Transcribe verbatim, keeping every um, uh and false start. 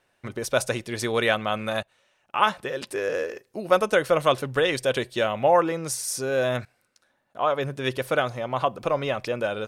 bästa hitters i år igen, men ja, ah, det är lite oväntat trögt framförallt för Braves där tycker jag. Marlins, eh, ja jag vet inte vilka förväntningar man hade på dem egentligen där.